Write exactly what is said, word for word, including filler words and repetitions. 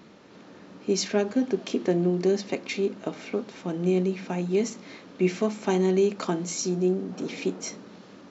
he struggled to keep the noodles factory afloat for nearly five years before finally conceding defeat